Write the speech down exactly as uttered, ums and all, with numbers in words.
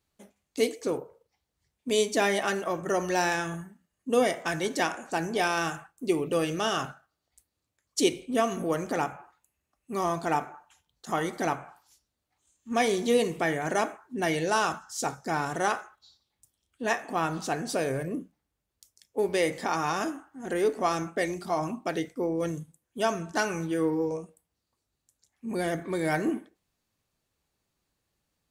ภิกษุมีใจอันอบรมแล้วด้วยอนิจจสัญญาอยู่โดยมากจิตย่อมหวนกลับงอกลับถอยกลับไม่ยื่นไปรับในลาภสักการะและความสรรเสริญอุเบกขาหรือความเป็นของปฏิกูลย่อมตั้งอยู่เหมือนเหมือน